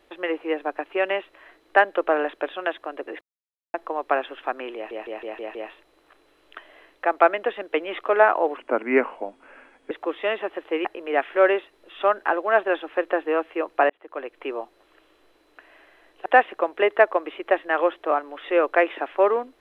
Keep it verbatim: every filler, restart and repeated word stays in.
merecidas vacaciones tanto para las personas con discapacidad como para sus familias. Campamentos en Peñíscola o Bustar Viejo, excursiones a Cercería y Miraflores son algunas de las ofertas de ocio para este colectivo. La ruta se completa con visitas en agosto al Museo CaixaForum,